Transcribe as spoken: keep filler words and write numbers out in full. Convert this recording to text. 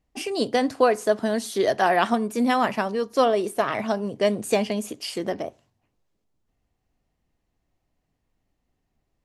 是你跟土耳其的朋友学的，然后你今天晚上就做了一下，然后你跟你先生一起吃的呗。